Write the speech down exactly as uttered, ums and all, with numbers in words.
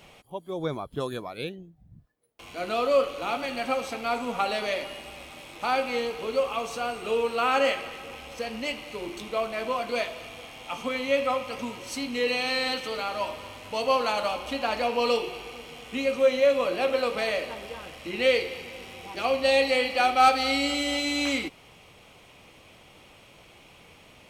ဟောပြောပွဲမှာပြောခဲ့ပါတယ်ကျွန်တော်တို့လာမယ့်၂၀၁၅ခုဟာလည်းပဲဟာဒီဘိုးချုပ်အောင်ဆန်းလိုလားတဲ့စနစ်ကိုထူထောင်နိုင်ဖို့အတွက်အခွင့်အရေးကောင်းတစ်ခုရှိနေတယ်ဆိုတာတော့ပေါ်ပေါက်လာတော့ဖြစ်တာကြောင့်မို့လို့ဒီအခွင့်အရေးကိုလက်မလွတ်ပဲဒီနေ့ကြောင်းကျဲရိတ်တာပါပြီ